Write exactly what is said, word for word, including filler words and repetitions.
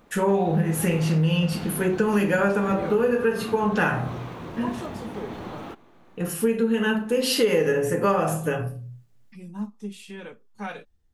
show recentemente, que foi tão legal, eu estava doida para te contar. Qual show que você foi? Eu fui do Renato Teixeira, você gosta? Renato Teixeira, cara,